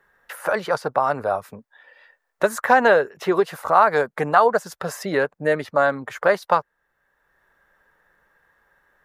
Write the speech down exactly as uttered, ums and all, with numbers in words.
völlig aus der Bahn werfen. Das ist keine theoretische Frage. Genau das ist passiert, nämlich meinem Gesprächspartner